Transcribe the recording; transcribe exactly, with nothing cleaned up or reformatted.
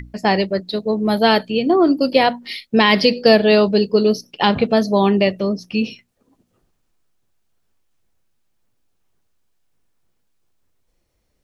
सारे बच्चों को मजा आती है ना उनको कि आप मैजिक कर रहे हो, बिल्कुल उस आपके पास वॉन्ड है तो उसकी।